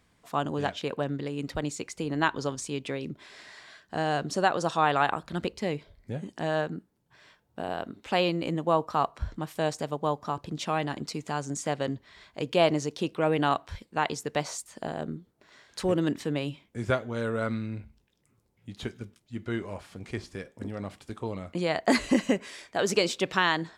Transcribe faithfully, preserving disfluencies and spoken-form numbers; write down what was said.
final was yeah. actually at Wembley in twenty sixteen, and that was obviously a dream. Um, so that was a highlight. Can I pick two? Yeah. Um, um, playing in the World Cup, my first ever World Cup in China in two thousand seven. Again, as a kid growing up, that is the best um, tournament for me. Is that where um, you took the, your boot off and kissed it when you ran off to the corner? Yeah. That was against Japan.